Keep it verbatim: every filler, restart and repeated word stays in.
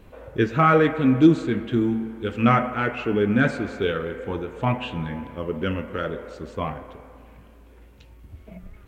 is highly conducive to, if not actually necessary for the functioning of a democratic society.